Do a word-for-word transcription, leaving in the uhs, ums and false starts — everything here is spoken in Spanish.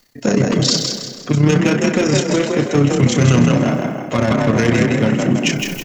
pues, pues me platicas después que todo funciona para, para correr y llegar mucho.